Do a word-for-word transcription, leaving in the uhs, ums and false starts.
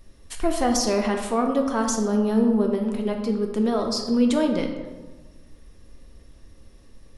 The professor had formed a class among young women connected with the mills, and we joined it.